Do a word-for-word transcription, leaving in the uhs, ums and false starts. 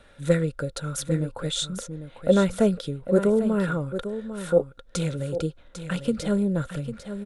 Very good, ask me no questions, and I thank you with all my heart, for, dear lady, I can tell you nothing.